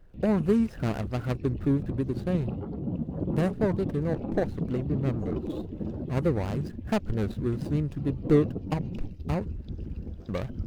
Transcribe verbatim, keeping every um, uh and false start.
All these, however, have been proved to be the same. Therefore they cannot possibly be members. Otherwise, happiness will seem to be built up out